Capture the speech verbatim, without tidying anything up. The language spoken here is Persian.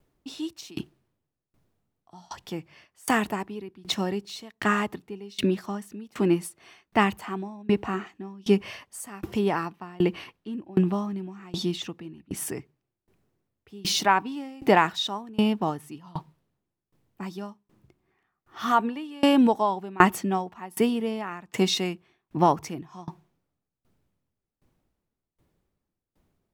هیچی. آه که سردبیر بیچاره چقدر دلش میخواست میتونست در تمام پهنای صفحه اول این عنوان مهیج رو بنویسه: پیشروی درخشان وازی‌ها، و یا حمله مقاومت ناپذیر ارتش واطن‌ها.